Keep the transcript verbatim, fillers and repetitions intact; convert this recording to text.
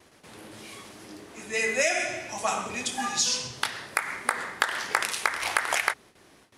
It's the rape of our political history.